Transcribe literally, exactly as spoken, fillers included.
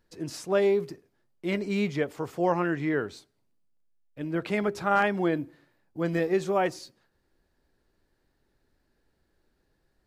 enslaved in Egypt for four hundred years. And there came a time when, when the Israelites